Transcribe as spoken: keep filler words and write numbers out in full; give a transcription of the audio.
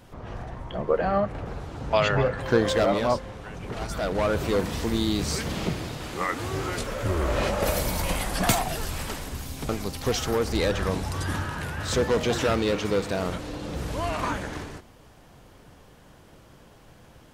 Don't go down. Water. Craig's got me up. That's that water field, please. Let's push towards the edge of them. Circle just around the edge of those down.